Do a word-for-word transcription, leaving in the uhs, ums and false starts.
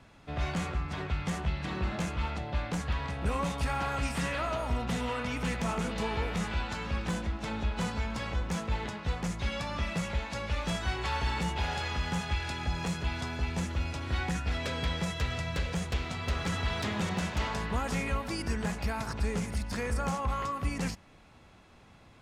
Nos cœurs lycéens pour enivrer par le beau. Moi j'ai envie de la clarté, du trésor, envie de